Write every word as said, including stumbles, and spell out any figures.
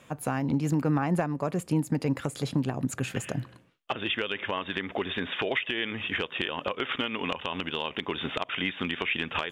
sein in diesem gemeinsamen Gottesdienst mit den christlichen Glaubensgeschwistern? Also ich werde quasi dem Gottesdienst vorstehen, ich werde hier eröffnen und auch dann wieder den Gottesdienst abschließen und die verschiedenen Teile